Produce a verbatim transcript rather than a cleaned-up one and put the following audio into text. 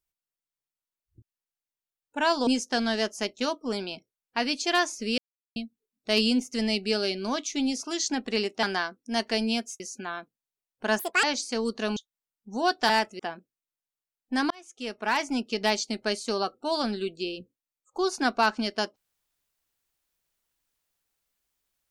Пролог. Дни становятся теплыми, а вечера светлыми. Таинственной белой ночью неслышно прилетает она, наконец весна. Просыпаешься утром, вот ответа. На майские праздники дачный поселок полон людей. Вкусно пахнет от